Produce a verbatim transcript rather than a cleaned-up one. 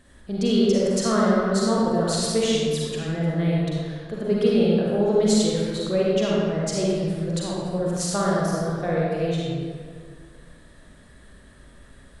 Indeed, at the time, it was not without suspicions, which I never named, that the beginning of all the mischief was a great jump I had taken from the top of one of the spires on that very occasion.